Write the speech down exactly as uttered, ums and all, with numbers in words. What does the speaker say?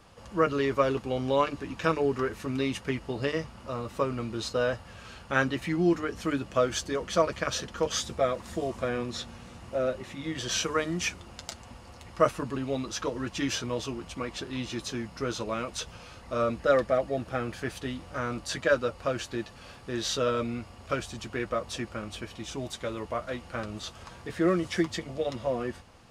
readily available online, but you can order it from these people here. Uh, the phone number's there, and if you order it through the post, the oxalic acid costs about four pounds. Uh, if you use a syringe, preferably one that's got a reducer nozzle, which makes it easier to drizzle out, um, they're about one pound fifty, and together posted is um, postage would be about two pounds fifty, so altogether about eight pounds. If you're only treating one hive,